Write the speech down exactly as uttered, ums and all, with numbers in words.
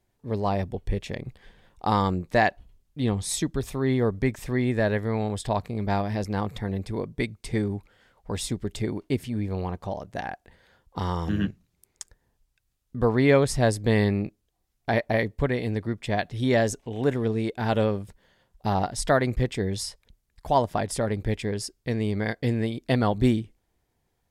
reliable pitching. Um, that, you know, Super three or Big three that everyone was talking about has now turned into a Big two or Super two, if you even want to call it that. Um, mm-hmm. Berríos has been, I, I put it in the group chat, he has literally out of uh, starting pitchers, qualified starting pitchers in the Amer- in the M L B,